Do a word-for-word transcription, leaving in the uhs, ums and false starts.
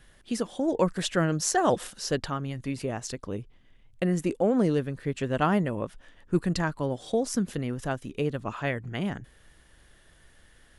"He's a whole orchestra himself," said Tommy enthusiastically, "and is the only living creature that I know of who can tackle a whole symphony without the aid of a hired man."